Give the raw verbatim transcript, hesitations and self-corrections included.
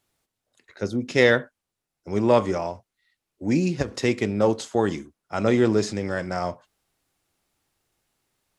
because we care and we love y'all, we have taken notes for you. I know you're listening right now.